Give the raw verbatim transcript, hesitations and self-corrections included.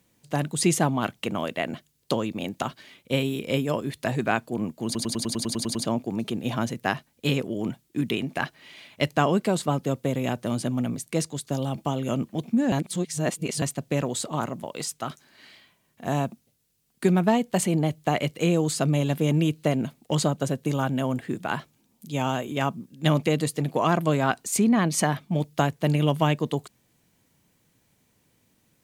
Tämä niin kuin sisämarkkinoiden toiminta ei, ei ole yhtä hyvä kuin, kuin se on kumminkin ihan sitä E U:n ydintä. Että oikeusvaltioperiaate on semmoinen, mistä keskustellaan paljon, mutta myös näistä perusarvoista. Kyllä mä väittäisin, että, että E U:ssa meillä vielä niiden osalta se tilanne on hyvä. Ja, ja ne on tietysti niin kuin arvoja sinänsä, mutta että niillä on vaikutuksia